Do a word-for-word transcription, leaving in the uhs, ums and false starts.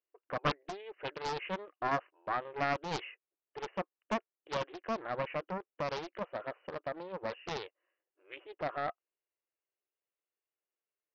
Kabaddi federation of Bangladesh त्रिसप्तत्यधिकनवशतोत्तरैकसहस्रतमे वर्षे विहितः।